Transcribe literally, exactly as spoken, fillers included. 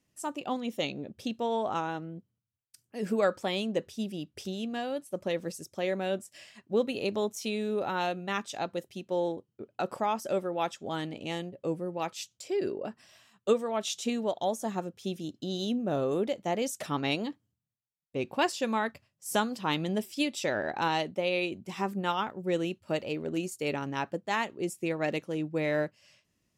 It's not the only thing. People um, who are playing the PvP modes, the player versus player modes, will be able to uh, match up with people across Overwatch one and Overwatch two. Overwatch two will also have a PvE mode that is coming, big question mark, sometime in the future. Uh, they have not really put a release date on that, but that is theoretically where